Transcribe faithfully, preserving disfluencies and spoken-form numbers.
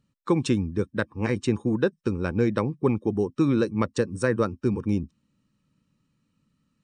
Công trình được đặt ngay trên khu đất từng là nơi đóng quân của Bộ Tư lệnh Mặt trận giai đoạn từ một nghìn